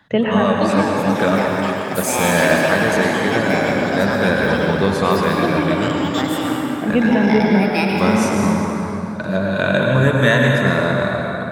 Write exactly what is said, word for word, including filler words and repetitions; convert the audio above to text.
تلحق. آه بالضبط ممكن ألحق، بس حاجة زي كده بجد الموضوع صعب يعني تقريبًا جدًا، جدًا. بس آه، آآ المهم يعني ف